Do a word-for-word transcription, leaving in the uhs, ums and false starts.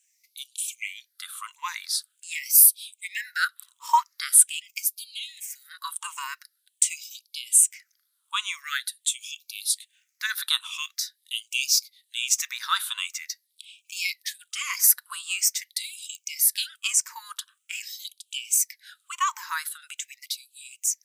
in three different ways. Yes, remember, hot desking is the noun form of the verb to hot desk. When you write to hot desk, don't forget hot and desk needs to be hyphenated. The actual desk we use to do hot desking is called a hot desk, without the hyphen between the two words.